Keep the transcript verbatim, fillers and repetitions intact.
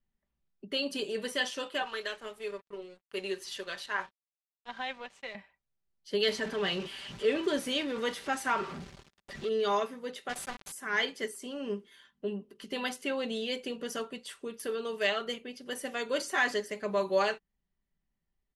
Entendi. E você achou que a mãe dela estava viva por um período? Você chegou a achar? Aham, e você? Cheguei a achar também. Eu, inclusive, vou te passar em off, eu vou te passar um site, assim, um- que tem umas teorias, tem um pessoal que discute sobre a novela, de repente você vai gostar, já que você acabou agora.